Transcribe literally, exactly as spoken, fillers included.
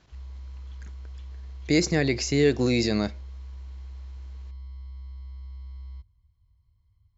песня алексея глызина